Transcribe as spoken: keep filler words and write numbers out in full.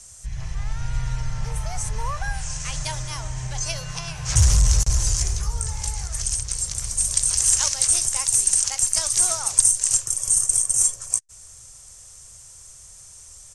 Is this normal? I don't know, but who cares? Oh, my pig factory. That's so cool.